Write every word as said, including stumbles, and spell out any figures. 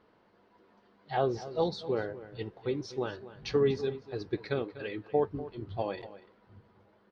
As elsewhere in Queensland, tourism has become an important employer.